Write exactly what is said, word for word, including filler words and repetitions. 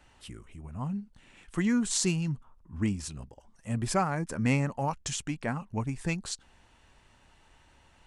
you," he went on, "for you seem reasonable, and besides, a man ought to speak out what he thinks